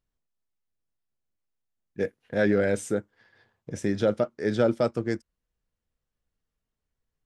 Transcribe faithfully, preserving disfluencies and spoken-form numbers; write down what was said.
è, è iOS. Eh sì, già il, fa- è già il fatto che